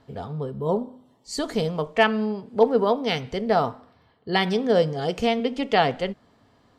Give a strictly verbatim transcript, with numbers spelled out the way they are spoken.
Đoạn mười bốn. Xuất hiện một trăm bốn mươi bốn nghìn tín đồ là những người ngợi khen Đức Chúa Trời trên